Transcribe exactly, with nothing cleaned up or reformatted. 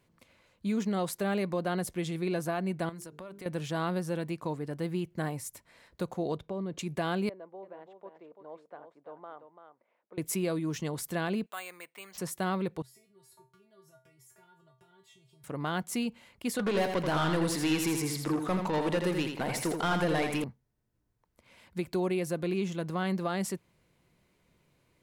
Južna Avstralija bo danes preživela zadnji dan zaprtja države zaradi kovida devetnajst. Tako od polnoči dalje ne bo več potrebno ostati doma. Policija v Južni Avstraliji pa je medtem sestavila posebno skupino za preiskavo napačnih informacij, ki so bile podane v zvezi z izbruhom kovida devetnajst v Adelaidi. Viktorija je zabeležila dvaindvajset